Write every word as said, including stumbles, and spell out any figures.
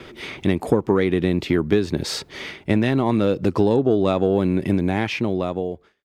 and incorporate it into your business. And then on the, the global level and in the national level,